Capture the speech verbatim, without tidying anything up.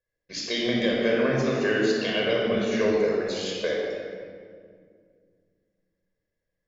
The statement that Veterans Affairs Canada must show their respect.